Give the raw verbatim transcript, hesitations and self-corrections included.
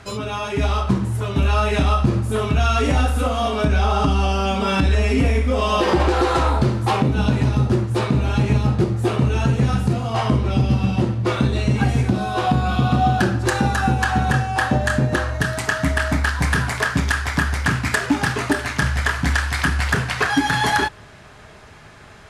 Somraya, somraya, somraya, somra, maleyeko. Somraya, somraya, somraya, somra, maleyeko.